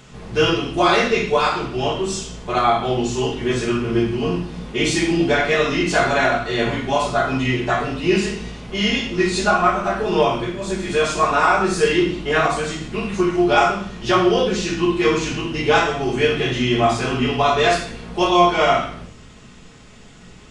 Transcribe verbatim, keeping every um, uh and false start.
dando quarenta e quatro pontos para Paulo Souto, que venceu no primeiro turno. Em segundo lugar, que era Lídice, agora é, Rui Costa está com, tá com quinze e Lídice da Mata está com nove. Queria que você fizesse a sua análise aí em relação a esse tudo que foi divulgado. Já o outro instituto, que é o instituto ligado ao governo, que é de Marcelo Lino Babesque, coloca